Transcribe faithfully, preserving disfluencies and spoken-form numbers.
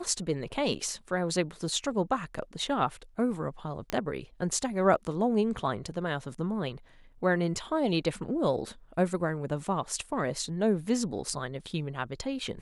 must have been the case, for I was able to struggle back up the shaft, over a pile of debris, and stagger up the long incline to the mouth of the mine, where an entirely different world, overgrown with a vast forest and no visible sign of human habitation,